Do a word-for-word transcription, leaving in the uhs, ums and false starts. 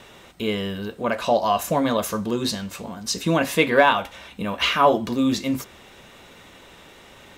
is what I call a formula for blues influence. If you want to figure out, you know, how blues influence